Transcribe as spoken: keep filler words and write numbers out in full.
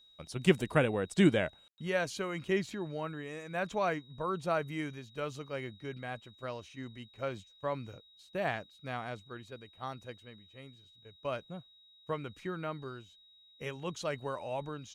So give the credit where it's due there. Yeah, so in case you're wondering, and that's why bird's eye view, this does look like a good matchup for L S U because from the stats, now as Brody said, the context maybe changes a bit, but huh. from the pure numbers, it looks like where Auburn's